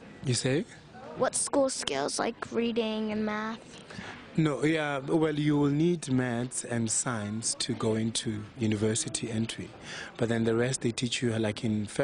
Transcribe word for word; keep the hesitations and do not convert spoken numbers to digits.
You say? What school skills, like reading and math? No, yeah, well, you will need maths and science to go into university entry. But then the rest they teach you, like in